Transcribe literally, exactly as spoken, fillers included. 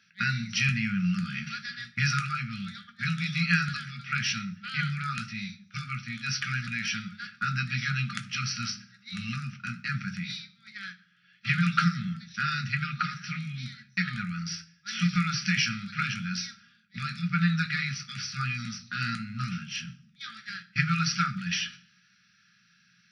and genuine life. His arrival will be the end of oppression, immorality, poverty, discrimination, and the beginning of justice, love, and empathy. He will come, and he will cut through ignorance, superstition, prejudice, by opening the gates of science and knowledge. He will establish